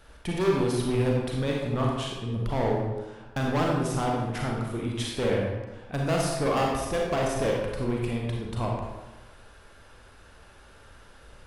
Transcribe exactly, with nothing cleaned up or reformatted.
To do this, we had to make a notch in the pole and one in the side of the trunk for each stair, and thus go up step by step till we came to the top.